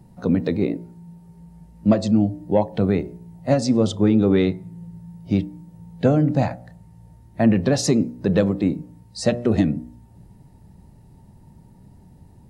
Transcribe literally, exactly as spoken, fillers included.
commit again. Majnu walked away. As he was going away, he turned back and addressing the devotee said to him,